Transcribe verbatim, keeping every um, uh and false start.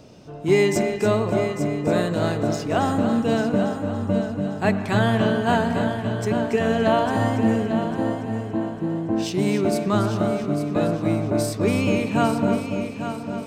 Years ago, when I was younger, I kinda liked a girl I knew. She was mine, and we were sweethearts.